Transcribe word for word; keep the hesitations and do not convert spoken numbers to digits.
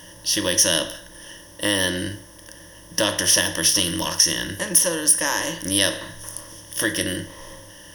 She wakes up, and Doctor Saperstein walks in. And so does Guy. Yep. Freaking